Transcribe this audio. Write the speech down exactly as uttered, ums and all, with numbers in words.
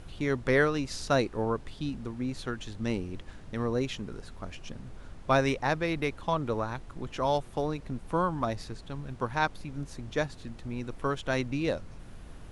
here barely cite or repeat the researches made in relation to this question by the Abbé de Condillac, which all fully confirm my system and perhaps even suggested to me the first idea